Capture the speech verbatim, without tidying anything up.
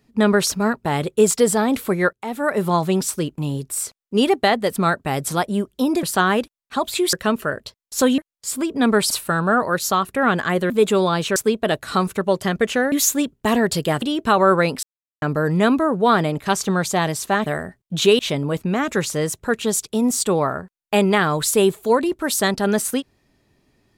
Number Smart Bed is designed for your ever-evolving sleep needs. Need a bed that Smart Beds let you into side, helps you comfort, so your Sleep Number's firmer or softer on either. Visualize your sleep at a comfortable temperature. You sleep better together. J D Power ranks number number one in customer satisfaction. Jason with mattresses purchased in-store. And now save forty percent on the sleep.